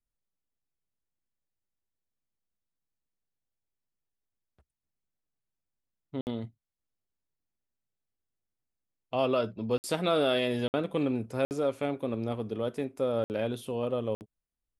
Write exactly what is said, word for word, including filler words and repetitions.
مم. اه لا، بس احنا يعني زمان كنا بنتهزأ، فاهم؟ كنا بناخد. دلوقتي انت العيال الصغيرة لو